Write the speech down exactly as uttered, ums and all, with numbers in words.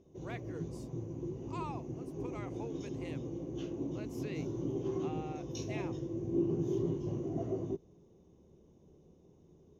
Records. Oh, let's put our hope in him. Let's see. Uh, now.